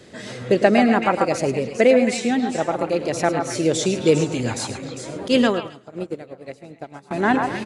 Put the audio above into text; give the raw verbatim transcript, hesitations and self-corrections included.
Pero también hay una parte que hay de prevención y otra parte que hay que hacer sí o sí de mitigación. ¿Qué es lo que nos permite la cooperación internacional?